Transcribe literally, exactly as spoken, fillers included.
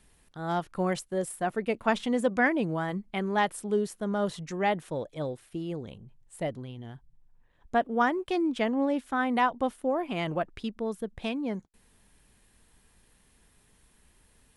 Of course, the suffragette question is a burning one, and lets loose the most dreadful ill-feeling, said Lena. But one can generally find out beforehand what people's opinions